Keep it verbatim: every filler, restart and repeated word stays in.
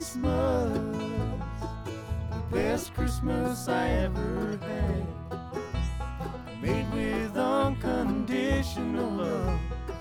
the best Christmas I ever had, made with unconditional love.